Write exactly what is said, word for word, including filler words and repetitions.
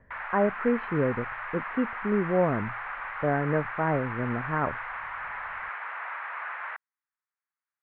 I appreciate it. It keeps me warm. There are no fires in the house.